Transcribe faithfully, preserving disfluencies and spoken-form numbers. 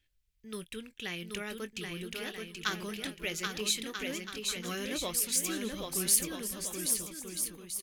নতুন ক্লায়েণ্টৰ আগত দিবলগীয়া আগন্তুক প্ৰেজেণ্টেশ্যনৰ প্ৰেজেণ্টেশ্যন মই অলপ অস্বস্তি অনুভৱ কৰিছোঁ।